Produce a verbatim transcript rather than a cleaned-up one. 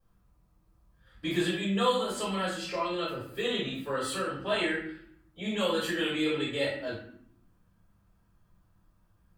Because if you know that someone has a strong enough affinity for a certain player, you know that you're going to be able to get a